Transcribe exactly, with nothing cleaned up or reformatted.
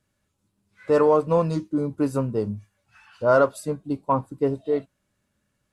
There was no need to imprison them; the Arabs simply confiscated